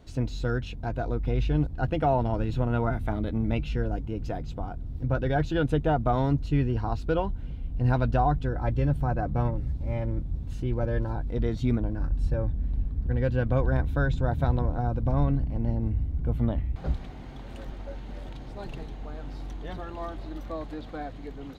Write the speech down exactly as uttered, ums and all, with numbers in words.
search at that location. I think all in all, they just want to know where I found it and make sure like the exact spot. But they're actually going to take that bone to the hospital and have a doctor identify that bone and see whether or not it is human or not. So we're going to go to the boat ramp first where I found the, uh, the bone, and then go from there. It's like taking plans. Yeah. Sorry, Lawrence is going to call dispatch to get them